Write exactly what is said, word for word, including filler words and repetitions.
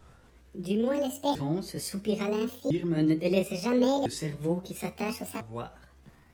Du moins l'espérance, ce soupir à l'infini ne délaisse jamais le cerveau qui s'attache au savoir.